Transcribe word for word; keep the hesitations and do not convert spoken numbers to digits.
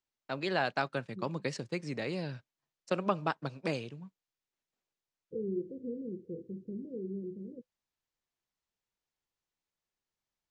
Tao nghĩ là tao cần phải có một cái sở thích gì đấy, ờ, cho nó bằng bạn bằng bè, đúng không? Ừ, tao thấy là, kiểu, cuộc sống này nhàm chán này